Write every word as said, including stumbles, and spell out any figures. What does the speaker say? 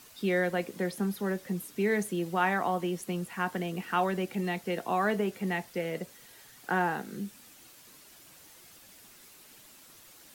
here, like there's some sort of conspiracy. Why are all these things happening? How are they connected? Are they connected? Um,